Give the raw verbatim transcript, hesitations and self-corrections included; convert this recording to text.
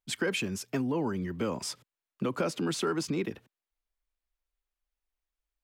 subscriptions, and lowering your bills. No customer service needed.